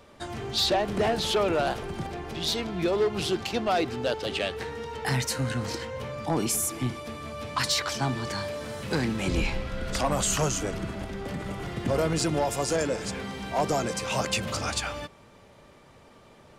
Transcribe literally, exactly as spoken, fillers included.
Senden sonra bizim yolumuzu kim aydınlatacak? Ertuğrul o ismi açıklamadan ölmeli. Sana söz veriyorum. Töremizi muhafaza edeceğim. Adaleti hakim kılacağım.